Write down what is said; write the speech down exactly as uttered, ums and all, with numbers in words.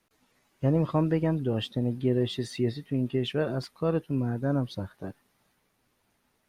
یعنی میخوام بگم داشتن گرایش سیاسی تو این کشور از کار تو معدنم سخت‌تره.